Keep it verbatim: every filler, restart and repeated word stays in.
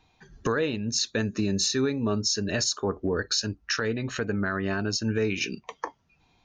"Brain" spent the ensuing months in escort works and training for the Marianas invasion.